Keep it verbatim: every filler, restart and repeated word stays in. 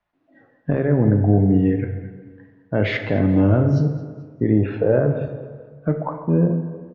Arraw n Gumir: Ackanaz, Rifat akked